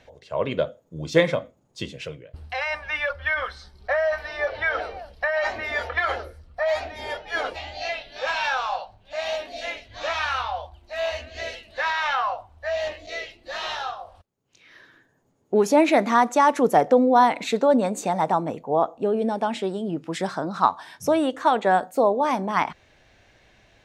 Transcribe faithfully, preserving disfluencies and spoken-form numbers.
某条例的武先生进行声援。武先生他家住在东湾，十多年前来到美国。由于呢当时英语不是很好，所以靠着做外卖。